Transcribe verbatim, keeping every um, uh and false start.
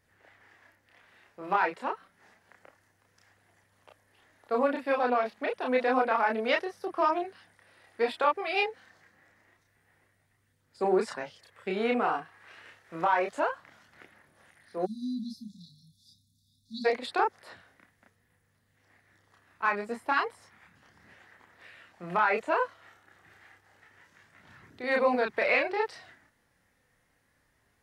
Weiter. Der Hundeführer läuft mit, damit der Hund auch animiert ist zu kommen. Wir stoppen ihn. So ist recht. Prima. Weiter. So. Weggestoppt. Eine Distanz. Weiter. Die Übung wird beendet.